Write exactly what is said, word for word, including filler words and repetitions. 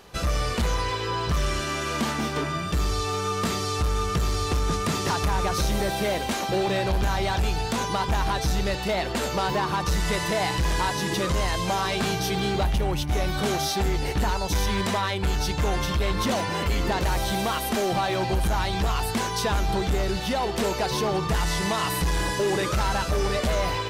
たかが知れてる俺の悩みまた始めてるまだ弾けて味気ねえ毎日には拒否健康し楽しい毎日ごきげんよういただきますおはようございますちゃんと言えるよ教科書を出します俺から俺へ